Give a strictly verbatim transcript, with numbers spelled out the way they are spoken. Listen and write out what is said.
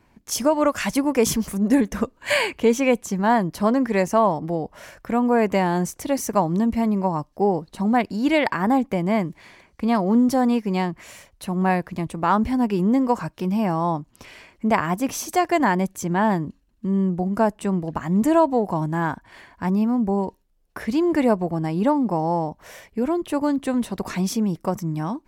직업으로 가지고 계신 분들도 계시겠지만 저는 그래서 뭐 그런 거에 대한 스트레스가 없는 편인 것 같고 정말 일을 안 할 때는 그냥 온전히 그냥 정말 그냥 좀 마음 편하게 있는 것 같긴 해요. 근데 아직 시작은 안 했지만 음 뭔가 좀 뭐 만들어 보거나 아니면 뭐 그림 그려보거나 이런 거 이런 쪽은 좀 저도 관심이 있거든요.